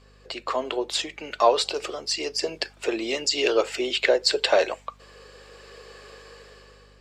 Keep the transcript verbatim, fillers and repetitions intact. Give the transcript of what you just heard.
Die Chondrozyten ausdifferenziert sind, verlieren sie ihre Fähigkeit zur Teilung.